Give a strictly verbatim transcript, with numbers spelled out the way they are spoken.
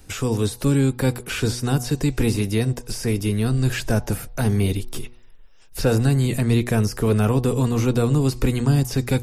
шел в историю как шестнадцатый президент Соединенных Штатов Америки. В сознании американского народа он уже давно воспринимается как